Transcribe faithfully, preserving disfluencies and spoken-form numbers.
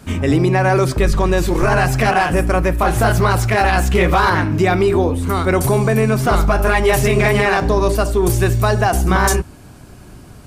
Eliminar a los que esconden sus raras caras detrás de falsas máscaras que van de amigos, pero con venenosas patrañas engañan a todos a sus espaldas, man.